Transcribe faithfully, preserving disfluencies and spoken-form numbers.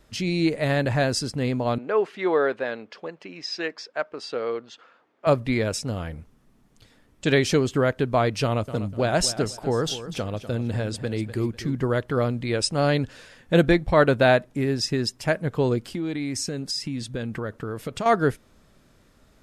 G and has his name on no fewer than twenty-six episodes of D S nine. Today's show is directed by Jonathan, Jonathan West, West, of course. Of course. Jonathan, Jonathan has, has been a go-to director on D S nine, and a big part of that is his technical acuity since he's been director of photography